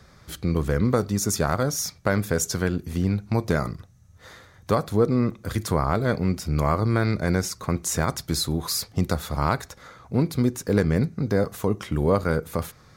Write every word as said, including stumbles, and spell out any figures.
fünften November dieses Jahres beim Festival Wien Modern. Dort wurden Rituale und Normen eines Konzertbesuchs hinterfragt und mit Elementen der Folklore verfasst.